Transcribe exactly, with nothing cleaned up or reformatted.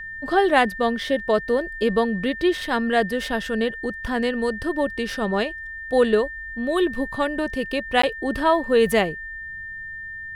মুঘল রাজবংশের পতন এবং ব্রিটিশ সাম্রাজ্য শাসনের উত্থানের মধ্যবর্তী সময়ে পোলো মূল ভূখণ্ড থেকে প্রায় উধাও হয়ে যায়।